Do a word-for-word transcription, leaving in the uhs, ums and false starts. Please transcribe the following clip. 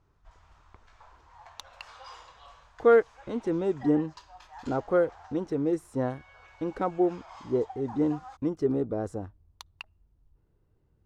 Kor nkyɛmu ebien na kor ne nkyɛmu esia nka bom yɛ ebien ne nkyɛmu ebiasa.